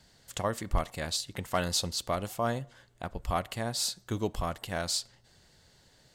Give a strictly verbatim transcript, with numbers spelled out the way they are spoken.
Photography Podcast. You can find us on Spotify, Apple Podcasts, Google Podcasts,